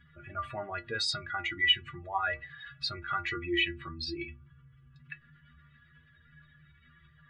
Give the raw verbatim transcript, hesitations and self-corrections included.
in a form like this, some contribution from y, some contribution from z.